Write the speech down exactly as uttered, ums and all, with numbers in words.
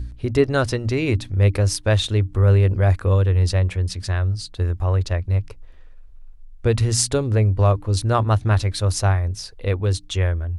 He did not indeed make a specially brilliant record in his entrance exams to the Polytechnic, but his stumbling block was not mathematics or science, it was German.